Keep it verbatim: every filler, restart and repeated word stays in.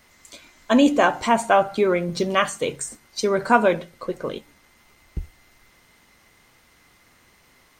Anita passed out during gymnastics; she recovered quickly.